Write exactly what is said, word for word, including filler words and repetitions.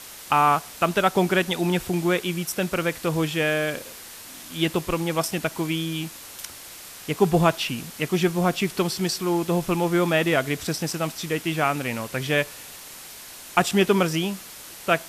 A tam teda konkrétně u mě funguje i víc ten prvek toho, že je to pro mě vlastně takový jako bohatší. Jakože bohatší v tom smyslu toho filmového média, kdy přesně se tam střídají ty žánry, no. Takže ač mě to mrzí, tak